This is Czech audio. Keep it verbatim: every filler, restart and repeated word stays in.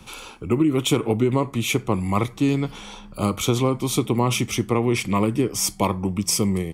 Dobrý večer oběma, píše pan Martin. Přes léto se Tomáši připravuješ na ledě s Pardubicemi.